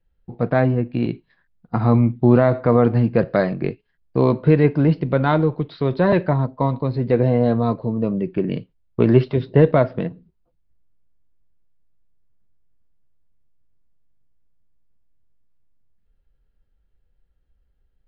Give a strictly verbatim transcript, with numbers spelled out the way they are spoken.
पता ही है कि हम पूरा कवर नहीं कर पाएंगे। तो फिर एक लिस्ट बना लो, कुछ सोचा है कहाँ कौन कौन सी जगह है वहाँ घूमने उमने के लिए? कोई लिस्ट उस्ट है पास में?